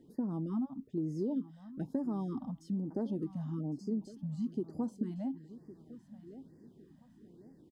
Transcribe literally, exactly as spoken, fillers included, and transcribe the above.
faire un malin plaisir à faire un, un petit montage avec un ralenti, une petite musique et trois smileys.